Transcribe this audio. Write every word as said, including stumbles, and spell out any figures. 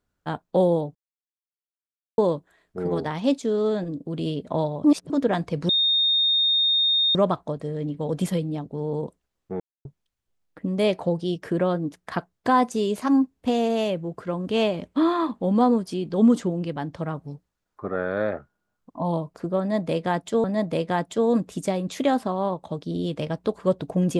아, 어, 그거 어, 나 해준 우리, 어, 친구들한테 물- 물어봤거든. 이거 어디서 했냐고. 어, 근데 거기 그런 갖가지 상패 뭐 그런 게 어마무지 너무 좋은 게 많더라고. 그래. 어, 그거는 내가 좀, 는 내가 좀 디자인 추려서 거기 내가 또 그것도 공지